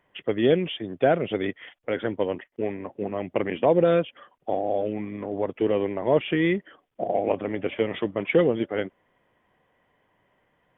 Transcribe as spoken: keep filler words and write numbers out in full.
expedients interns, és a dir, per exemple, doncs, un, un, un permís d'obres o una obertura d'un negoci o la tramitació d'una subvenció, és diferent.